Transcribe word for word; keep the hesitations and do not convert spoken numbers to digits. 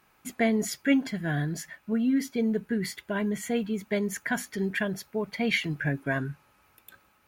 Mercedes-Benz Sprinter vans were used in the Boost by Mercedes-Benz Custom Transportation program.